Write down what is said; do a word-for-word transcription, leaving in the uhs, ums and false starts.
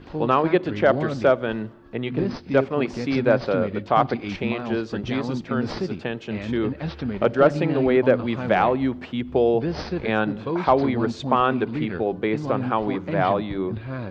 Well, now we get to chapter seven, and you can definitely see that the, the topic changes, and Jesus turns his attention to addressing the way that we value people and how we respond to people based on how we value